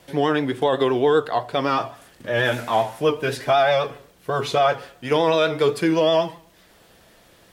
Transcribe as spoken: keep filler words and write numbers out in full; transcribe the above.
Morning before I go to work, I'll come out and I'll flip this coyote first side. You don't want to let him go too long